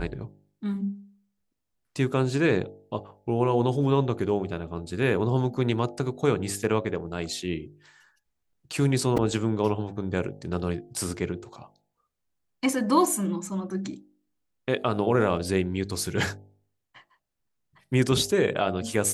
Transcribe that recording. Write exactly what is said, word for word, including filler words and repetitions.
ないのよ。うん。っていう感じで、あ、俺はオナホムなんだけど、みたいな感じで、オナホム君に全く声を似せてるわけでもないし、急にその自分がオナホム君であるって名乗り続けるとか。え、それどうすんのその時。え、あの、俺らは全員ミュートする。ミュートして、あの、気が